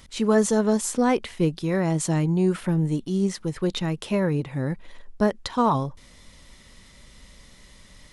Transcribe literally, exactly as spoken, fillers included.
She was of a slight figure, as I knew from the ease with which I carried her, but tall.